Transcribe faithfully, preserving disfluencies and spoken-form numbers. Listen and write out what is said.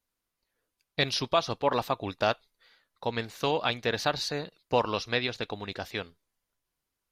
En su paso por la facultad, comenzó a interesarse por los medios de comunicación.